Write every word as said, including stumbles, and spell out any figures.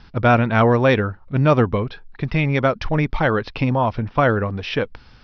About an hour later, another boat, containing about twenty pirates, came off and fired on the ship.